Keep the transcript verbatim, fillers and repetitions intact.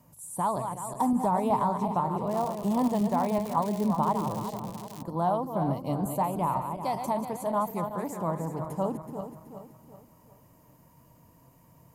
Cellar, Undaria Algae Body Oil and Undaria Collagen Body Lotion. Glow from the inside out. Get ten percent off your first order with code